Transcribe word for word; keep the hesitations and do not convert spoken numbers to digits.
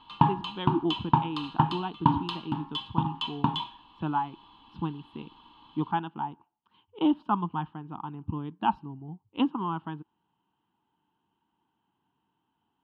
this very awkward age. I feel like between the ages of twenty-four to like twenty-six, you're kind of like, if some of my friends are unemployed, that's normal. If some of my friends